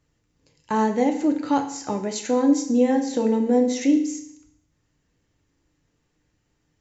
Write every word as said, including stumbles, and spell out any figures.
Are There Food Courts Or restaurants near Solomon Streets